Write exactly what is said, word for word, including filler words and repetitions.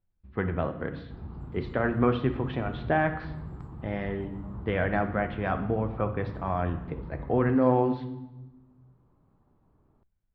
for developers. They started mostly focusing on stacks, and they are now branching out more focused on things like ordinals,